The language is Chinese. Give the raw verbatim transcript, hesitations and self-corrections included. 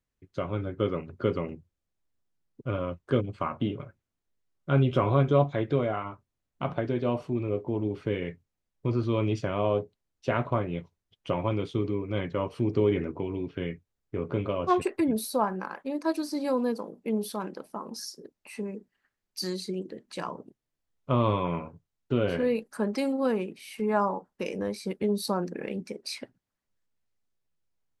转换成各种各种呃各种法币嘛。那你转换就要排队啊，啊排队就要付那个过路费，或是说你想要加快你转换的速度，那你就要付多一点的过路费，有更高的钱。他去运算呐、啊，因为他就是用那种运算的方式去执行你的交易。嗯，对。所以肯定会需要给那些运算的人一点钱。